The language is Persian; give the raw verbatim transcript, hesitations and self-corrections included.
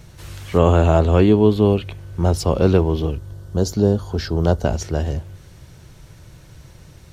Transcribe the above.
راه حل‌های بزرگ، مسائل بزرگ مثل خشونت اسلحه